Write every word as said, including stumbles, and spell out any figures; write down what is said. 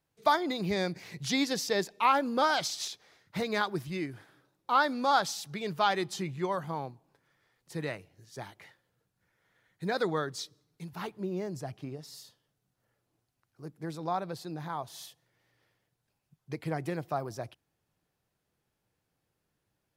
Finding him, Jesus says, I must hang out with you. I must be invited to your home today, Zach. In other words, invite me in, Zacchaeus. Look, there's a lot of us in the house that can identify with Zacchaeus.